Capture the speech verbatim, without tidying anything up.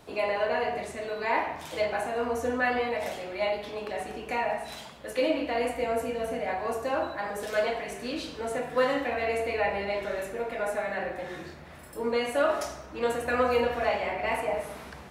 y ganadora del tercer lugar en el pasado Musulmania en la categoría Bikini Clasificadas. Los quiero invitar este once y doce de agosto a Musulmania Prestige. No se pueden perder este gran evento, les juro que no se van a arrepentir. Un beso y nos estamos viendo por allá. Gracias.